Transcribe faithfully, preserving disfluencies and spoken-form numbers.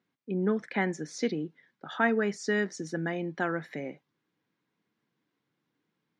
In North Kansas City, the highway serves as a main thoroughfare.